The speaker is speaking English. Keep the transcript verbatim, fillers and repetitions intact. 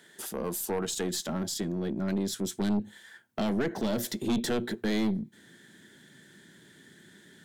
of Florida State's dynasty in the late nineties was when uh, Rick left. He took a